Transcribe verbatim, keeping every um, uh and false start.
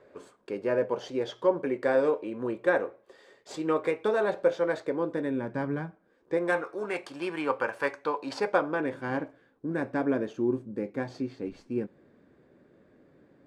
que ya de por sí es complicado y muy caro, sino que todas las personas que monten en la tabla tengan un equilibrio perfecto y sepan manejar una tabla de surf de casi seiscientos.